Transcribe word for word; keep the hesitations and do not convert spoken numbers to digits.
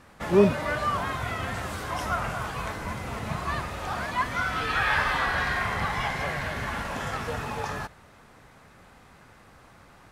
Yun.